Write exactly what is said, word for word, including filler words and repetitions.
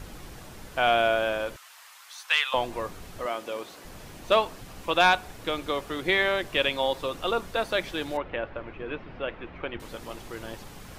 uh, stay longer around those. So for that, gonna go through here, getting also a little. That's actually more cast damage here. This is like the twenty percent one. It's pretty nice.